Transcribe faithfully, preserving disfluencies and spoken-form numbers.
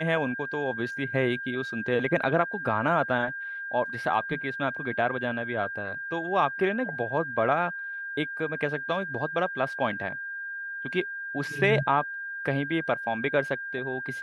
हैं उनको तो ऑब्वियसली है ही कि वो सुनते हैं, लेकिन अगर आपको गाना आता है और जैसे आपके केस में आपको गिटार बजाना भी आता है, तो वो आपके लिए ना एक बहुत बड़ा, एक मैं कह सकता हूँ एक बहुत बड़ा प्लस पॉइंट है, क्योंकि उससे आप कहीं भी परफॉर्म भी कर सकते हो, किसी